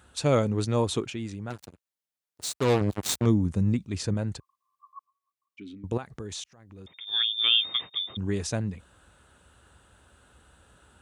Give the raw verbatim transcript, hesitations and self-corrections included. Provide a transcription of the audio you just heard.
turn was no such easy matter. The stones were smooth and neatly cemented, and blackberry stragglers reascending.